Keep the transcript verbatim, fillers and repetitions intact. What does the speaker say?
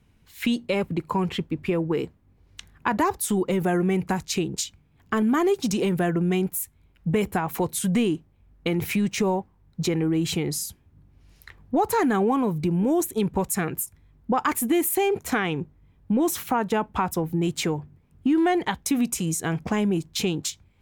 fit help the country prepare well, adapt to environmental change, and manage the environment better for today and future generations. Water na one of the most important, but at the same time, most fragile part of nature. Human activities and climate change